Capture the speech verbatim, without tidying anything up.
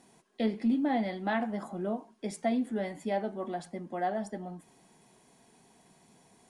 El clima en el mar de Joló está influenciado por las temporadas de monzón.